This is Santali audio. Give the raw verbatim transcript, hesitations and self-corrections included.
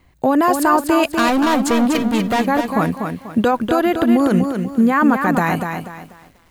ᱚᱱᱟ ᱥᱟᱶᱛᱮ ᱟᱭᱢᱟ ᱡᱮᱜᱮᱫ ᱵᱤᱨᱫᱟᱹᱜᱟᱲ ᱠᱷᱚᱱ ᱰᱚᱠᱴᱚᱨᱮᱴ ᱢᱟᱹᱱ ᱧᱟᱢ ᱟᱠᱟᱫᱟᱭ ᱾